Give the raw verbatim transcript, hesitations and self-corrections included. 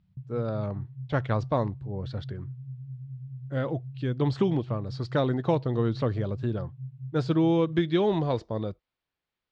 uh, trackerhalsband på Kerstin. Uh, och de slog mot varandra, så skallindikatorn gav utslag hela tiden. Men så då byggde jag om halsbandet